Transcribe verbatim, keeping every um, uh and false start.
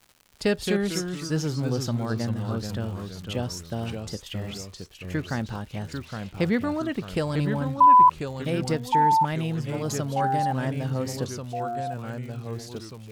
Tipsters, Tipsters, this is Melissa Morgan, the host of Just the Tipsters, True Crime Podcast. Have you ever wanted to kill anyone? Hey Tipsters, my name is Melissa Morgan and I'm the host of